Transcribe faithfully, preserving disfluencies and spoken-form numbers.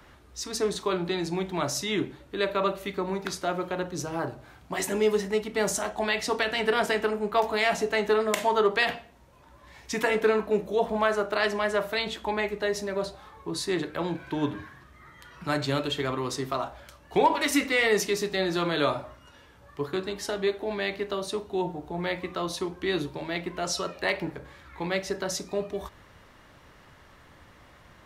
Se você escolhe um tênis muito macio, ele acaba que fica muito estável a cada pisada. Mas também você tem que pensar como é que seu pé está entrando. Você está entrando com o calcanhar, você está entrando na ponta do pé? Se está entrando com o corpo mais atrás, mais à frente, como é que está esse negócio? Ou seja, é um todo. Não adianta eu chegar para você e falar, compre esse tênis, que esse tênis é o melhor. Porque eu tenho que saber como é que está o seu corpo, como é que está o seu peso, como é que está a sua técnica, como é que você está se comportando.